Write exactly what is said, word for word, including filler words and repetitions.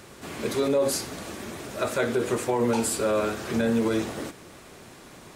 It will not affect the performance uh, in any way.